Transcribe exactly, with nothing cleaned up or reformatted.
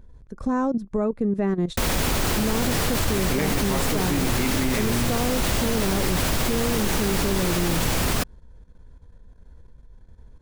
The clouds broke and vanished, not as quickly as left in the sky, and the stars shone out with pure and tranquil radiance.